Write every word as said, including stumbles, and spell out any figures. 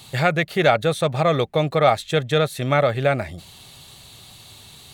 ଏହା ଦେଖି ରାଜସଭାର ଲୋକଙ୍କର ଆଶ୍ଚର୍ଯ୍ୟର ସୀମା ରହିଲା ନାହିଁ ।